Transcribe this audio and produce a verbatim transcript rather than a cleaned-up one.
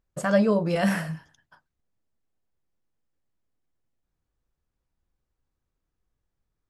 家的右边。